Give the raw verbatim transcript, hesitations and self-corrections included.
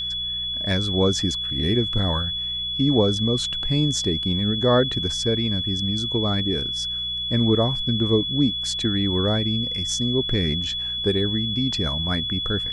As was his creative power, he was most painstaking in regard to the setting of his musical ideas, and would often devote weeks to rewriting a single page that every detail might be perfect.